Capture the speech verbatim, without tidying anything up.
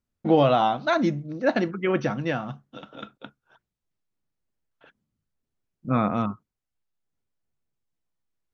过了，那你那你不给我讲讲？嗯嗯